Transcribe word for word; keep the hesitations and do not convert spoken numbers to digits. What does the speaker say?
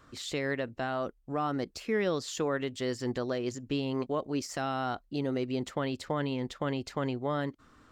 shared about raw materials shortages and delays being what we saw, you know, maybe in twenty twenty and twenty twenty-one.